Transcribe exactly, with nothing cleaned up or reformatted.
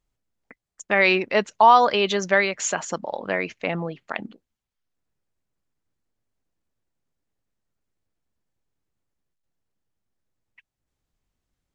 It's very, it's all ages, very accessible, very family friendly.